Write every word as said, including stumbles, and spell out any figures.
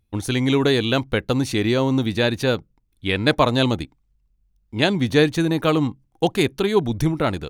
കൗൺസിലിങ്ങിലൂടെ എല്ലാം പെട്ടെന്ന് ശരിയാവുമെന്ന് വിചാരിച്ച് എന്നെ പറഞ്ഞാൽ മതി. ഞാൻ വിചാരിച്ചതിനേക്കാളും ഒക്കെ എത്രയോ ബുദ്ധിമുട്ടാണിത്.